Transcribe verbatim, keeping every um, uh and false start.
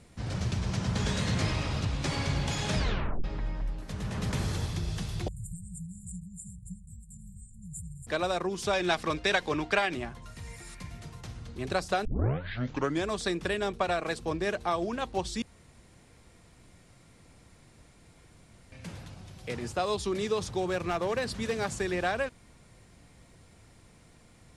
Escalada rusa en la frontera con Ucrania. Mientras tanto, los ucranianos se entrenan para responder a una posible... En Estados Unidos, gobernadores piden acelerar el...